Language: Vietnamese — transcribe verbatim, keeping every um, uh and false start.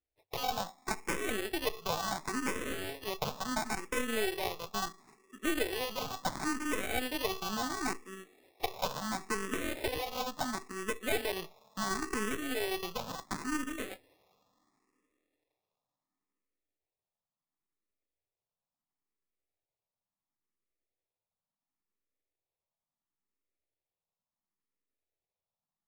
Cho mà tất cả những cái dịch vụ mà cũng người ta cũng đã đầu tư nhiều về được mà. Ví dụ như với tất cả người em ví dụ chị muốn mà mà chị level cho một gia đình mà nó từ những người thì cho tất cả những cái